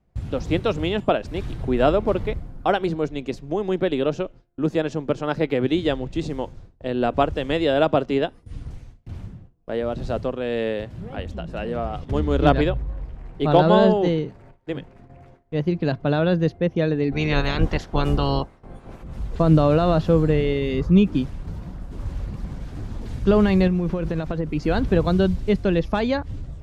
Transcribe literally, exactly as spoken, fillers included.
doscientos minions para Sneaky. Cuidado porque ahora mismo Sneaky es muy muy peligroso. Lucian es un personaje que brilla muchísimo en la parte media de la partida. Va a llevarse esa torre... Ahí está, se la lleva muy muy rápido. Y como... De... Dime. Quiero decir que las palabras de Special del vídeo de antes cuando... Cuando hablaba sobre Sneaky. Cloud nine es muy fuerte en la fase Pixie Bands, pero cuando esto les falla...